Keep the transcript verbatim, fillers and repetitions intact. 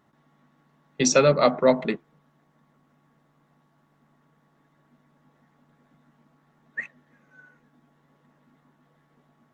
He sat up abruptly.